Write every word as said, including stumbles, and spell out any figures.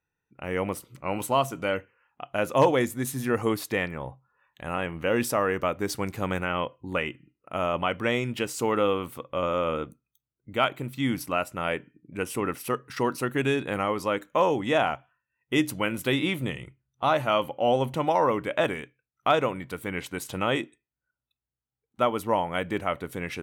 I almost, I almost lost it there. As always, this is your host, Daniel, and I am very sorry about this one coming out late. Uh, my brain just sort of uh, got confused last night, just sort of cir- short-circuited, and I was like, oh yeah, it's Wednesday evening. I have all of tomorrow to edit. I don't need to finish this tonight. That was wrong. I did have to finish it